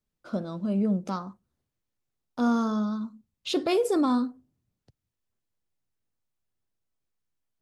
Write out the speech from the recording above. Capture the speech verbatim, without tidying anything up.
可能会用到。呃，是杯子吗？